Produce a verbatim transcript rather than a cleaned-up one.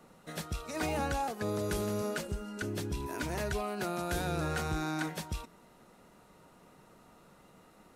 Give me a love, oh. I'm gonna